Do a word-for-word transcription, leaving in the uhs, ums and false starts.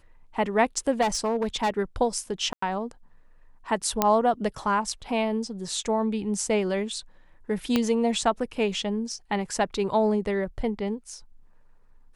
had wrecked the vessel which had repulsed the child, had swallowed up the clasped hands of the storm-beaten sailors, refusing their supplications and accepting only their repentance.